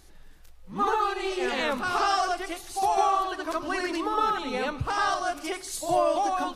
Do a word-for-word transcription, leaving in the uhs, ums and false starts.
Money and politics spoiled the completely. Money and politics spoiled the